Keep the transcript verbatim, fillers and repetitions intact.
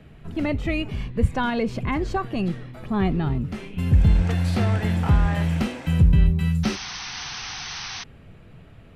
Documentary, The Stylish and Shocking Client nine.